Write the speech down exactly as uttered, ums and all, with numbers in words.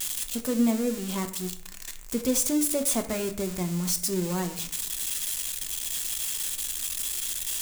He could never be happy. The distance that separated them was too wide.